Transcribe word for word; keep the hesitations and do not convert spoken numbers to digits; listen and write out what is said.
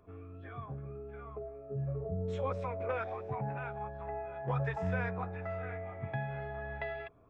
soixante-neuf, what they said, what they said.